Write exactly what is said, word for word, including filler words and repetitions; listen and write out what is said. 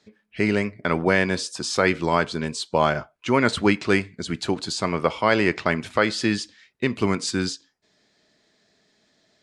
healing and awareness to save lives and inspire. Join us weekly as we talk to some of the highly acclaimed faces, influencers,